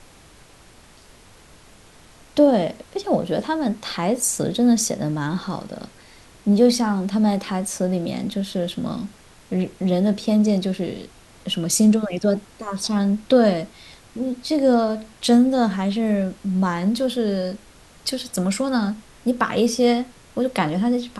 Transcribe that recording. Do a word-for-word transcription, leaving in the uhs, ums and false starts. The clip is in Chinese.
对，并且我觉得他们台词真的写的蛮好的。你就像他们台词里面就是什么人人的偏见就是什么心中的一座大山，对，你这个真的还是蛮就是就是怎么说呢？你把一些我就感觉他就是把